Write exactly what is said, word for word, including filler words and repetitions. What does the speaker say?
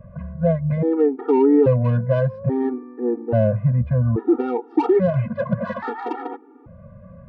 that game in Korea where guys stand and uh, hit each other with belts. Yeah.